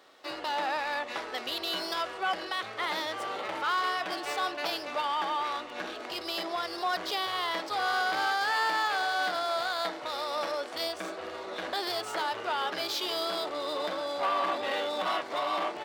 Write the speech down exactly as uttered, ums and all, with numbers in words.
The meaning of romance. If I've done something wrong, give me one more chance. Oh, this, this I promise you. Promise, I promise.